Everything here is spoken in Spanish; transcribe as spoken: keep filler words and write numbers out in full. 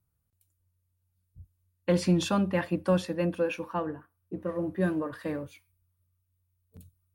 el sinsonte agitóse dentro de su jaula, y prorrumpió en gorjeos.